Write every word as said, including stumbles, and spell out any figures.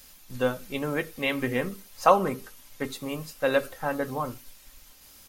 The Inuit named him "Salmik", which means "the left-handed one".